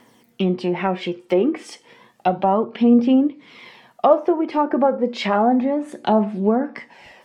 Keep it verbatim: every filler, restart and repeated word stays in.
into how she thinks about painting. Also, we talk about the challenges of work.